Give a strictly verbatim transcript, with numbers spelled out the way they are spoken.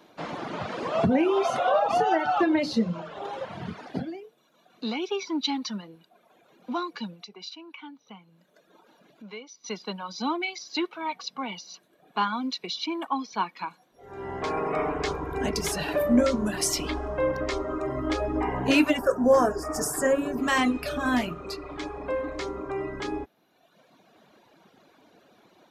Please select the mission. Please. Ladies and gentlemen, welcome to the Shinkansen. This is the Nozomi Super Express, bound for Shin Osaka. I deserve no mercy. Even if it was to save mankind.